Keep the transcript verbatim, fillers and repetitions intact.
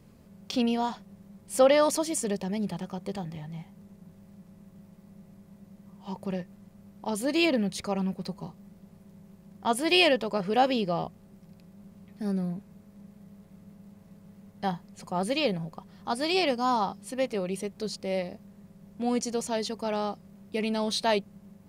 君はそれを阻止するために戦ってたんだよね。あ、これアズリエルの力のことか。アズリエルとかフラビーがあのあそっかアズリエルの方か。アズリエルが全てをリセットしてもう一度最初からやり直したいっ